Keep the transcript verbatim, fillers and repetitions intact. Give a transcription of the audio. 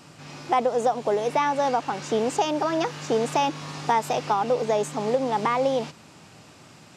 Và độ rộng của lưỡi dao rơi vào khoảng chín xăng-ti-mét các bác nhé, chín xăng-ti-mét. Và sẽ có độ dày sống lưng là ba ly này.